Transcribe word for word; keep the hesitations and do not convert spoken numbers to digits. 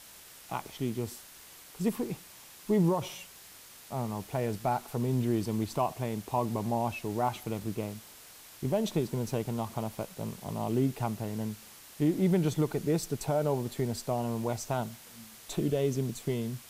actually just, because if we, if we rush, I don't know, players back from injuries and we start playing Pogba, Martial, Rashford every game, eventually it's going to take a knock-on effect on, on our league campaign. And you even just look at this, the turnover between Astana and West Ham, two days in between